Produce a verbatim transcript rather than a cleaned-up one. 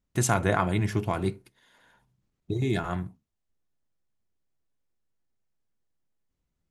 تسع دقايق عمالين يشوطوا عليك. ليه يا عم؟